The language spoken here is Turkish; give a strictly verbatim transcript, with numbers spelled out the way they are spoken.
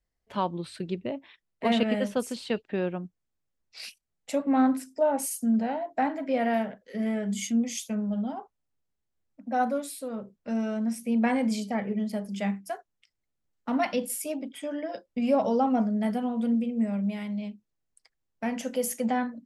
tablosu gibi. O şekilde Evet. satış yapıyorum. Çok mantıklı aslında. Ben de bir ara e, düşünmüştüm bunu. Daha doğrusu e, nasıl diyeyim, ben de dijital ürün satacaktım. Ama Etsy'ye bir türlü üye olamadım. Neden olduğunu bilmiyorum yani. Ben çok eskiden